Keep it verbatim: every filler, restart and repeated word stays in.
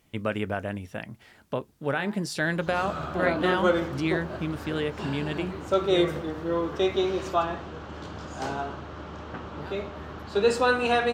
anybody about anything. But what I'm concerned about right now, dear hemophilia community... It's okay. If, if you're taking, it's fine. Uh, okay. So this one we have...